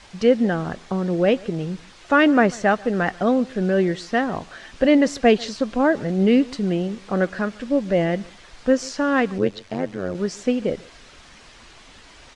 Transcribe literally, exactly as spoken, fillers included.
did not, on awakening, find myself in my own familiar cell, but in a spacious apartment, new to me, on a comfortable bed, beside which Edra was seated.